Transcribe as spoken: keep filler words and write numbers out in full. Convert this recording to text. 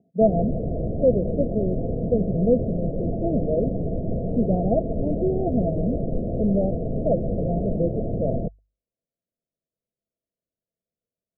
Then, further quickly thinking motionlessly similarly, she got up onto her hands and walked close around the vacant chair.